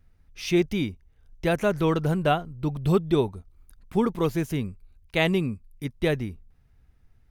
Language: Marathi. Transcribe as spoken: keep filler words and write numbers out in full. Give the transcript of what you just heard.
शेती, त्याचा जोडधंदा दुग्धोद्योग, फूड प्रोसेसिंग, कॅनिंग इत्यादी.